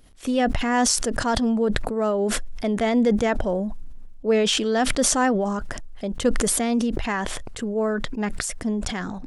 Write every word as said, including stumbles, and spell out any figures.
Thea passed the cottonwood grove and then the depot, where she left the sidewalk and took the sandy path toward Mexican Town.